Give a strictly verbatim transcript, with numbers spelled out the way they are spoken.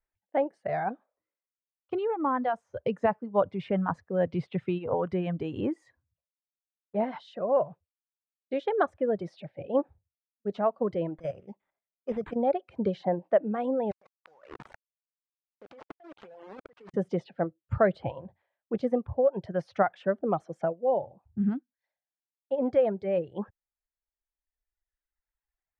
Thanks, Sarah. Can you remind us exactly what Duchenne muscular dystrophy, or D M D, is? Yeah, sure. Duchenne muscular dystrophy, which I'll call D M D, is a genetic condition that mainly affects boys. The dystrophin gene produces dystrophin protein, which is important to the structure of the muscle cell wall. Mm-hmm. In D M D,